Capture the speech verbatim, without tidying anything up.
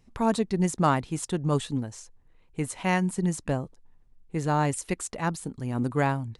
project in his mind, he stood motionless, his hands in his belt, his eyes fixed absently on the ground.